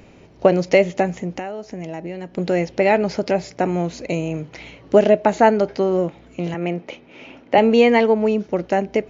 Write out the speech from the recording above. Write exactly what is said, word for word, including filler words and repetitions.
Cuando ustedes están sentados en el avión a punto de despegar, nosotras estamos eh, pues repasando todo en la mente. También algo muy importante